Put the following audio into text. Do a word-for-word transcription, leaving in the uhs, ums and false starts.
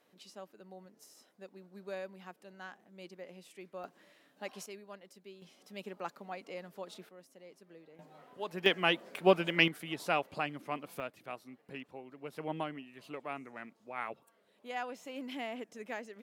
yourself at the moments that we, we were, and we have done that and made a bit of history. But like you say, we wanted to be to make it a black and white day, and unfortunately for us today, it's a blue day. What did it make? What did it mean for yourself playing in front of thirty thousand people? Was there one moment you just looked around and went, "Wow"? Yeah, I was saying uh, to the guys at